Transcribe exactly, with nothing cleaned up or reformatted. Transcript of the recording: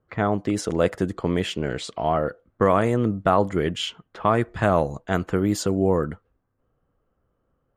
County's elected commissioners are Brian Baldridge, Ty Pell, and Theresa Ward.